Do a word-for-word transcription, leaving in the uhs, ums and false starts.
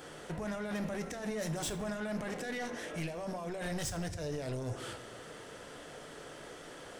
Se pueden hablar en paritaria, no se pueden hablar en paritaria y la vamos a hablar en esa mesa de diálogo.